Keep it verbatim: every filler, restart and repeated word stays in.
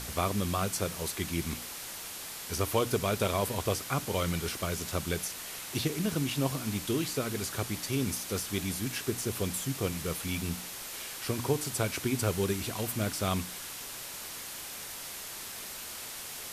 warme Mahlzeit ausgegeben. Es erfolgte bald darauf auch das Abräumen des Speisetabletts. Ich erinnere mich noch an die Durchsage des Kapitäns, dass wir die Südspitze von Zypern überfliegen. Schon kurze Zeit später wurde ich aufmerksam